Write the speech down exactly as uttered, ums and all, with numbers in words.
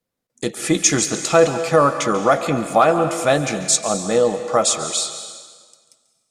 It features the title character wreaking violent vengeance on male oppressors.